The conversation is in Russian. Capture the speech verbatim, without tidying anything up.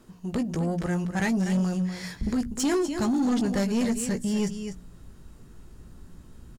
быть добрым, ранимым, быть тем, кому можно довериться и